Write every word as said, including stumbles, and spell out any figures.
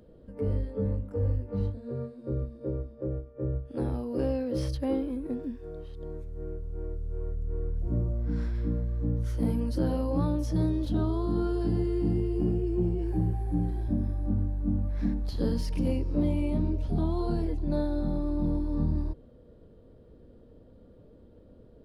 Now we're estranged. Things I once enjoyed just keep me employed now.